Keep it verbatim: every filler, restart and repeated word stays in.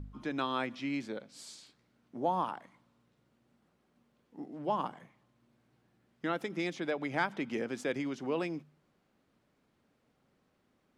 deny Jesus. Why? Why? You know, I think the answer that we have to give is that he was willing